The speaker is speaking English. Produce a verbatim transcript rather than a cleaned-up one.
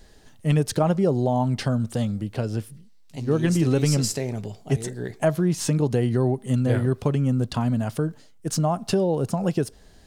And it's got to be a long-term thing, because if it you're going to be living in sustainable, I it's agree. Every single day you're in there, yeah. you're putting in the time and effort. It's not till, it's not like it's